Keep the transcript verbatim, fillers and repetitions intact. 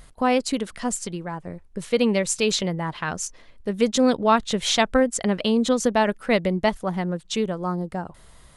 quietude of custody rather, befitting their station in that house, the vigilant watch of shepherds and of angels about a crib in Bethlehem of Judah long ago.